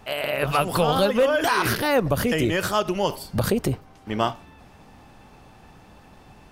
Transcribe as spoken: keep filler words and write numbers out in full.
מה קורה בנחם? בכיתי. עיניך אדומות. בכיתי. ממה?